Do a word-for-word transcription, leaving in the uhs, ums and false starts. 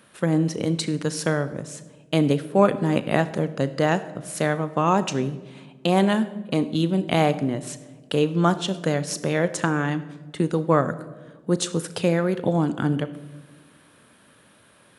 friends into the service. And a fortnight after the death of Sarah Vaudrey, Anna and even Agnes gave much of their spare time to the work, which was carried on under